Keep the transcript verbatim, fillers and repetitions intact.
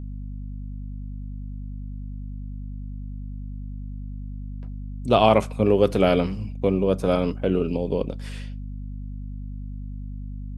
لا اعرف كل لغات العالم، كل لغات العالم، حلو الموضوع ده.